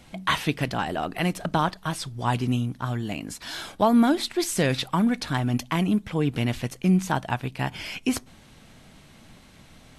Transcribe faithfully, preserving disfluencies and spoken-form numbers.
Africa Dialogue, and it's about us widening our lens. While most research on retirement and employee benefits in South Africa is